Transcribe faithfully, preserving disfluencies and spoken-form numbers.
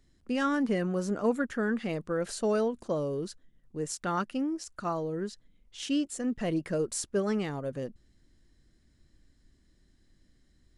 Beyond him was an overturned hamper of soiled clothes, with stockings, collars, sheets, and petticoats spilling out of it.